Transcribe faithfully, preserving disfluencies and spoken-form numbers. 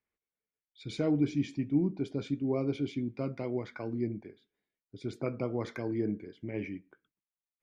La seu de l'institut està situada a la ciutat d'Aguascalientes, a l'estat d'Aguascalientes, Mèxic.